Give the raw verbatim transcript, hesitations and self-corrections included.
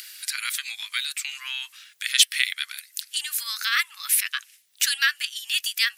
طرف مقابلتون رو بهش پی ببرید. اینو واقعا موافقم، چون من به اینه دیدم